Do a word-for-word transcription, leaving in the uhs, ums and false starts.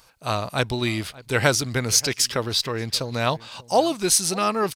Uh, I believe there hasn't been a Styx cover story until now. All of this is in honor of